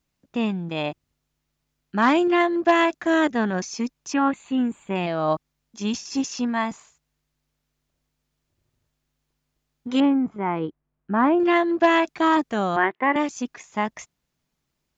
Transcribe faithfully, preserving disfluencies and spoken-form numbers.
店でマイナンバーカードの出張申請を実施します。現在、マイナンバーカードを新しく作成